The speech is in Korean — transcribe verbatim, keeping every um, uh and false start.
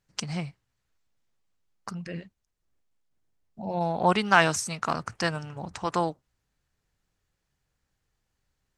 있긴 해. 근데 어, 어린 나이였으니까 그때는 뭐 더더욱